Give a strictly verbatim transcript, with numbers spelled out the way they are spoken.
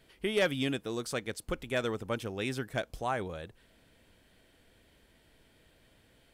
Here you have a unit that looks like it's put together with a bunch of laser cut plywood.